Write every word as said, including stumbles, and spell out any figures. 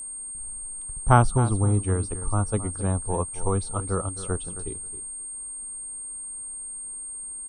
Pascal's wager is a classic example of choice under uncertainty.